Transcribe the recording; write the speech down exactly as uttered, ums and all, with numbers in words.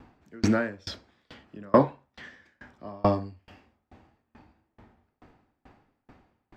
it was nice, you know. Um,